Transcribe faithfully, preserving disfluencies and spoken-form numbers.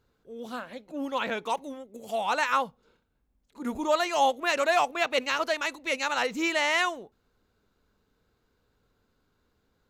กูหาให้กูหน่อยเหอะก๊อฟกูกูขอแหละเอากูดูกูโดนไล่ออกไม่อยากโดนไล่ออกไม่อยากเปลี่ยนงานเข้าใจไหมกูเปลี่ยนงานมาหลายที่แล้ว